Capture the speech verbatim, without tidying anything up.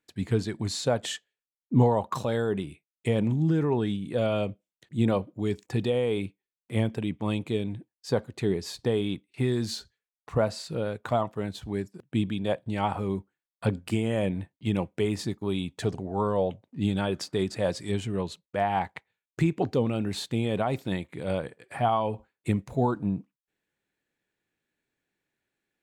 because it was such moral clarity. And literally, uh, you know, with today, Antony Blinken, Secretary of State, his press uh, conference with Bibi Netanyahu, again, you know, basically to the world, the United States has Israel's back. People don't understand, I think, uh, how important